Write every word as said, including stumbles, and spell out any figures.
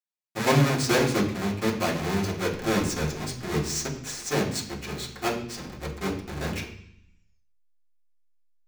Among themselves they communicate by means of their parents. There must be a sixth sense which has cut some of the good dimension.